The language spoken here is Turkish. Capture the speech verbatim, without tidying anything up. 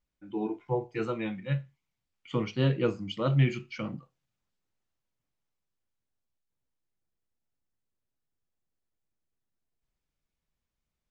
Doğru prompt yazamayan bile sonuçta yazılımcılar mevcut şu anda.